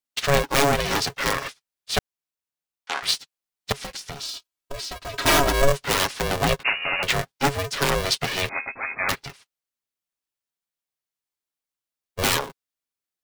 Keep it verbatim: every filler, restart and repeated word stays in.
Trent already has a path. So first, to fix this, we simply call the move path from the web manager every time this behavior is active. Now,